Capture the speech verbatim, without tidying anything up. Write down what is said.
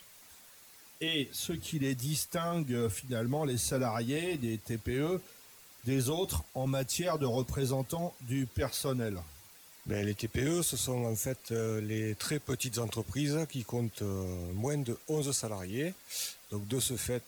et ce qui les distingue finalement, les salariés des T P E, des autres en matière de représentants du personnel? Ben, les T P E, ce sont en fait euh, les très petites entreprises qui comptent euh, moins de onze salariés. Donc de ce fait,